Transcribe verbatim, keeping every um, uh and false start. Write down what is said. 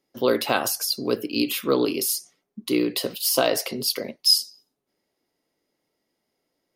simpler tasks with each release due to size constraints.